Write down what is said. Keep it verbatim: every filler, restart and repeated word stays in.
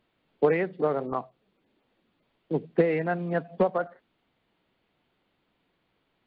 ஒரே ஸ்லோகம் தான். உத்தேனன்யத்வபக்